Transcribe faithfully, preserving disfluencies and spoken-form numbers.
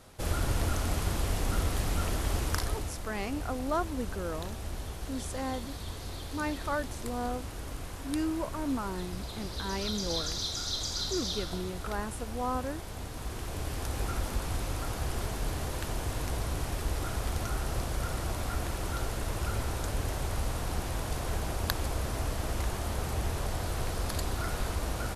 Out sprang a lovely girl who said, "My heart's love, you are mine and I am yours. You give me a glass of water."